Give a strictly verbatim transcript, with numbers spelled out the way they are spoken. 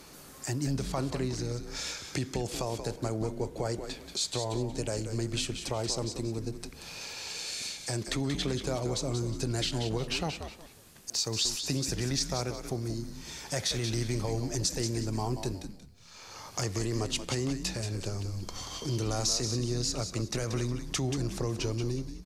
And in the fundraiser, people felt that my work was quite strong, that I maybe should try something with it. And two weeks later, I was on an international workshop. So things really started for me, actually leaving home and staying in the mountain. I very much paint, and um, in the last seven years, I've been traveling to and from Germany.